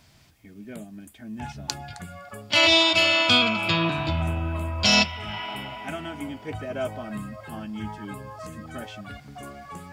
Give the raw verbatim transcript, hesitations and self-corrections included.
Here we go. I'm going to turn this on. I don't know if you can pick that up on, on YouTube. It's compression.